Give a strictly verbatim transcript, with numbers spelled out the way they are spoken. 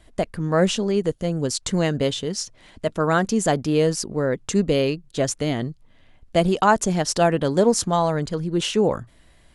that commercially the thing was too ambitious, that Ferrante's ideas were too big just then, that he ought to have started a little smaller until he was sure.